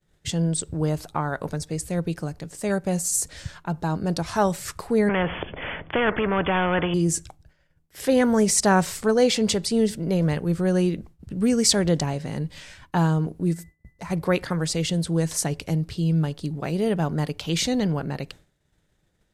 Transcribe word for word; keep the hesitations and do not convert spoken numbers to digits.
with our Open Space Therapy Collective therapists about mental health, queerness, therapy modalities, family stuff, relationships, you name it. We've really, really started to dive in. Um, we've had great conversations with Psych N P Mikey Whited about medication and what medication